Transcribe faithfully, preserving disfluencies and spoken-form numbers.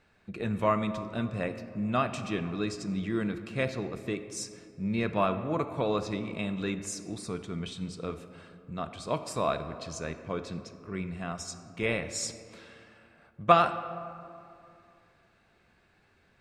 Environmental impact: nitrogen released in the urine of cattle affects nearby water quality and leads also to emissions of nitrous oxide, which is a potent greenhouse gas. But